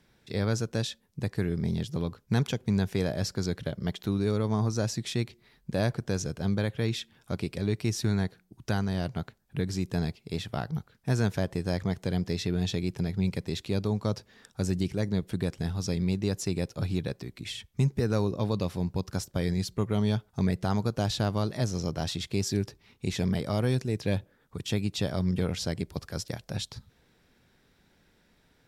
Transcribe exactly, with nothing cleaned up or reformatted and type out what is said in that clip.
élvezetes, de körülményes dolog. Nem csak mindenféle eszközökre meg stúdióra van hozzá szükség, de elkötelezett emberekre is, akik előkészülnek, utána járnak, rögzítenek és vágnak. Ezen feltételek megteremtésében segítenek minket és kiadónkat, az egyik legnagyobb független hazai médiacéget, a Hirdetők is. Mint például a Vodafone Podcast Pioneers programja, amely támogatásával ez az adás is készült, és amely arra jött létre, hogy segítse a magyarországi podcast gyártást.